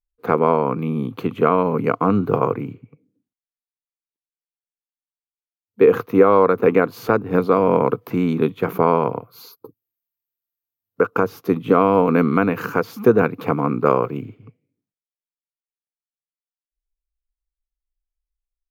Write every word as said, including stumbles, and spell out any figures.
توانی که جای آن داری. به اختیارت اگر صد هزار تیر جفاست، به قصد جان من خسته در کمان داری.